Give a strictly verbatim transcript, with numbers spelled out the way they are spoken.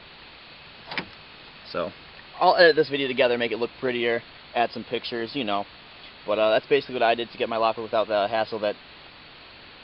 So I'll edit this video together, make it look prettier, add some pictures, you know. But uh, that's basically what I did to get my locker without the hassle that